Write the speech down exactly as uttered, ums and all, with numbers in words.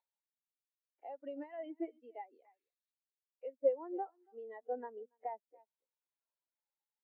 El primero dice Jiraiya. El segundo, Minato Namikaze.